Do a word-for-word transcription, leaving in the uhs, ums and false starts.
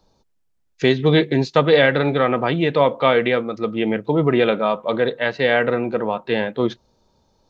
Facebook Insta पे ad run कराना, भाई ये तो आपका आइडिया, मतलब ये मेरे को भी बढ़िया लगा। आप अगर ऐसे ऐड रन करवाते हैं तो